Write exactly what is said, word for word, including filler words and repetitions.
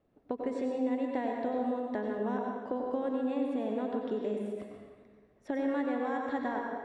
牧師になりたいと思ったのは高校にねん生の時です。それまではただ